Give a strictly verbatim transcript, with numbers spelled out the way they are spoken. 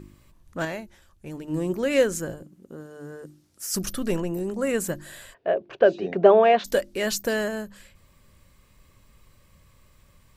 não é? Em língua inglesa, uh, sobretudo em língua inglesa. Uh, portanto, Sim. e que dão esta... esta